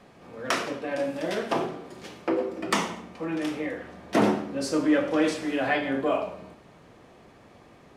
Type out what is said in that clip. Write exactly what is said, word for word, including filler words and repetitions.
We're going to put that in there. Put it in here. This will be a place for you to hang your bow.